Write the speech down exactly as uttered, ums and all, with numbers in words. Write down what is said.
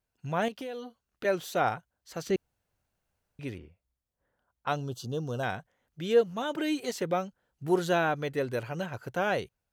Michael फेल्प्सआ सासे गेलेगिरि। आं मिथिनो मोना बियो माब्रै एसेबां बुरजा मेडेल देरहानो हाखोथाय!